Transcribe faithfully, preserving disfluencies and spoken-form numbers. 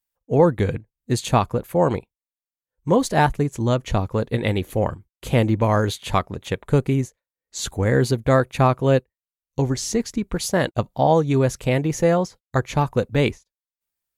or good is chocolate for me. Most athletes love chocolate in any form. Candy bars, chocolate chip cookies, squares of dark chocolate. Over sixty percent of all U S candy sales are chocolate-based.